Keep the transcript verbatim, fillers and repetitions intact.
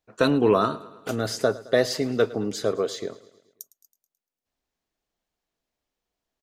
Rectangular en estat pèssim de conservació.